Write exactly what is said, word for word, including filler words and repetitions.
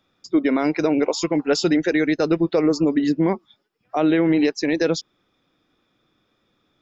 studio, ma anche da un grosso complesso di inferiorità dovuto allo snobismo, alle umiliazioni della